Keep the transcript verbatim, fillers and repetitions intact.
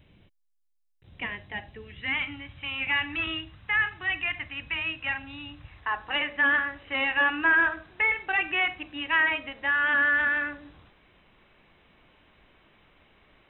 Quand t'as tout jeune, cher ami, ta braguette est bien garnie. À présent, cher amant, belle braguette et piraille dedans.